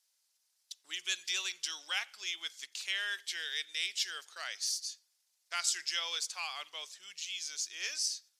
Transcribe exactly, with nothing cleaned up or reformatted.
We've been dealing directly with the character and nature of Christ. Pastor Joe has taught on both who Jesus is